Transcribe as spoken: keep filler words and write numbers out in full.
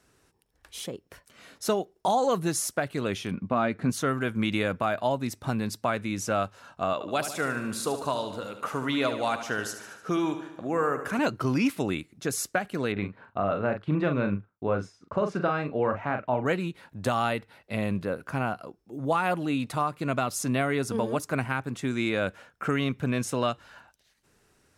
shape. So all of this speculation by conservative media, by all these pundits, by these uh, uh, Western so-called uh, Korea watchers who were kind of gleefully just speculating uh, that Kim Jong-un was close to dying or had already died, and uh, kind of wildly talking about scenarios about mm-hmm. what's going to happen to the uh, Korean peninsula.